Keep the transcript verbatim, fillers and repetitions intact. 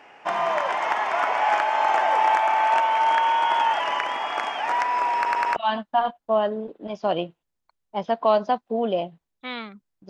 कौन सा फल नहीं, सॉरी, ऐसा कौन सा फूल है हम्म